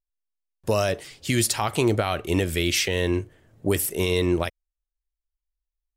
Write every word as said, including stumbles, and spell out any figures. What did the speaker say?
but he was talking about innovation within like